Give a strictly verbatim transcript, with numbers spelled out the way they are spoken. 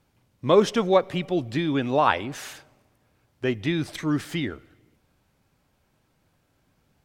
Most of what people do in life, they do through fear.